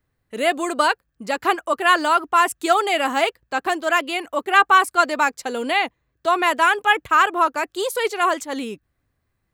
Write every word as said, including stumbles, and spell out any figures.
रे बुड़बक, जखन ओकरा लगपास क्यो नहि रहैक तखन तोरा गेन ओकरा पास कऽ देबाक छलहु ने। तों मैदान पर ठाढ़ भऽ कऽ की सोचि रहल छलहिक?